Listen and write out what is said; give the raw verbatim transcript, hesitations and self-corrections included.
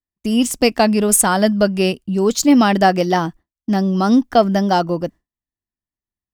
ತೀರ್ಸ್ಬೇಕಾಗಿರೋ ಸಾಲದ್ ಬಗ್ಗೆ ಯೋಚ್ನೆ ಮಾಡ್ದಾಗೆಲ್ಲ ನಂಗ್ ಮಂಕ್ ಕವ್ದಂಗ್ ಆಗೋಗತ್ತೆ.